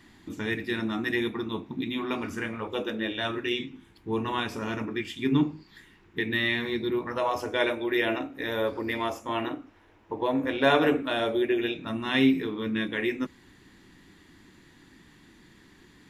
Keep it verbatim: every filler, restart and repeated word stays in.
സഹകരിച്ചതിന് നന്ദി രേഖപ്പെടുന്നു. ഒപ്പം ഇനിയുള്ള മത്സരങ്ങളിലൊക്കെ തന്നെ എല്ലാവരുടെയും പൂർണ്ണമായ സഹകരണം പ്രതീക്ഷിക്കുന്നു. പിന്നെ ഇതൊരു വ്രതമാസക്കാലം കൂടിയാണ്, പുണ്യമാസമാണ്. ഒപ്പം എല്ലാവരും വീടുകളിൽ നന്നായി പിന്നെ കഴിയുന്ന